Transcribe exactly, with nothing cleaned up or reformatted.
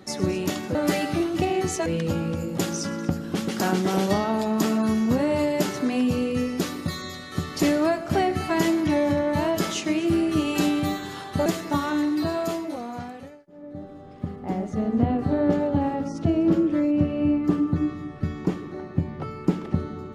Sweet, we can gaze at these. Come along with me to a cliff under a tree, or find the water as an everlasting dream.